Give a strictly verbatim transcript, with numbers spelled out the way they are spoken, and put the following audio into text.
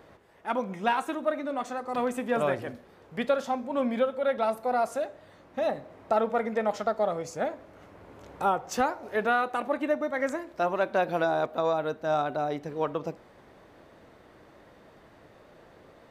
এবং গ্লাসের উপরে কিন্তু নকশাটা করা হয়েছে ভিউয়ার্স দেখেন ভিতরে সম্পূর্ণ মিরর করে গ্লাস করা আছে হ্যাঁ তার উপর কিন্তু নকশাটা করা হয়েছে হ্যাঁ আচ্ছা এটা তারপর কি দেখবে প্যাকেজে তারপর একটা আপনার একটা এই থেকে ওয়ার্ডরোব থাকে